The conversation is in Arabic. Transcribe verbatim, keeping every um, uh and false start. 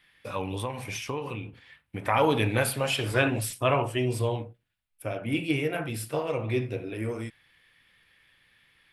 او نظام في الشغل، متعود الناس ماشيه زي المسطره وفي نظام، فبيجي هنا بيستغرب جدا.